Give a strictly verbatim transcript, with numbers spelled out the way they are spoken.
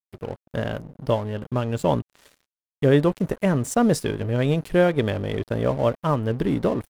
då, eh, Daniel Magnusson. Jag är dock inte ensam i studion, men jag har ingen Kröger med mig utan jag har Anne Brydolf